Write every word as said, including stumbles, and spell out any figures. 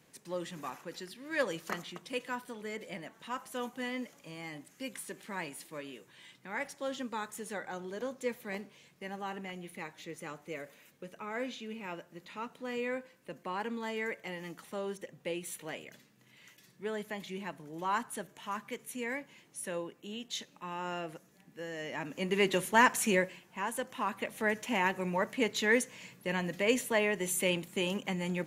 explosion box, which is really fun. You take off the lid and it pops open, and big surprise for you. Now, our explosion boxes are a little different than a lot of manufacturers out there. With ours, you have the top layer, the bottom layer, and an enclosed base layer. Really fun. You have lots of pockets here, so each of the um, individual flaps here has a pocket for a tag or more pictures. Then on the base layer, the same thing, and then your